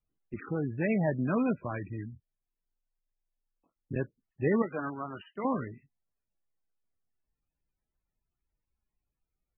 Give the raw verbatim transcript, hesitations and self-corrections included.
because they had notified him that they were going to run a story